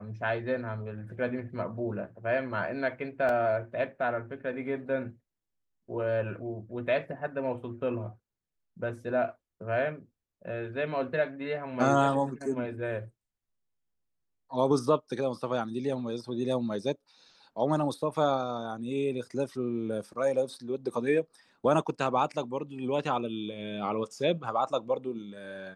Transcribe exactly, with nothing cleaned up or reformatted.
مش عايزينها، الفكرة دي مش مقبولة، أنت فاهم، مع إنك أنت تعبت على الفكرة دي جدا و... و... وتعبت لحد ما وصلت لها، بس لا، فاهم. آه، زي ما قلت لك دي ليها مميزات آه ودي ليها ممكن. مميزات. اه بالظبط كده يا مصطفى، يعني دي ليها مميزات ودي ليها مميزات. عموما يا مصطفى، يعني ايه الاختلاف ال- في الرأي لا يفسد للود قضية. وانا كنت هبعت لك برضو دلوقتي على ال- على الواتساب، هبعت لك برضو ال-